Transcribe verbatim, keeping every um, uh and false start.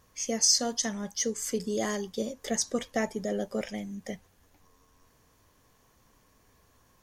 Si associano a ciuffi di alghe trasportati dalla corrente.